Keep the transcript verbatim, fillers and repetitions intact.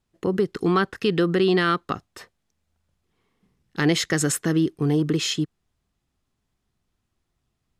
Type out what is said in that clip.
Pobyt u matky dobrý nápad. Anežka zastaví u nejbližší.